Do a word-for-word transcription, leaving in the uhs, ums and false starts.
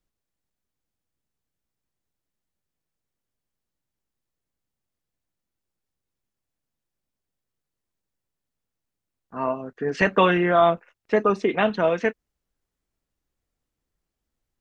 Ờ, thì sếp tôi ờ, sếp tôi xịn lắm trời ơi, sếp